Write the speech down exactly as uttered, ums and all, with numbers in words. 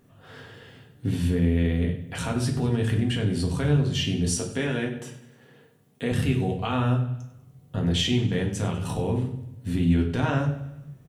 ואחד הסיפורים היחידים שאני זוכר זה שהיא מספרת איך היא רואה אנשים באמצע הרחוב, והיא יודעת